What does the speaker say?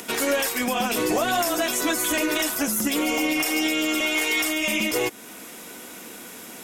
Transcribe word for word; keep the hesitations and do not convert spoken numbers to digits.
for everyone. Whoa, that's missing is the sea.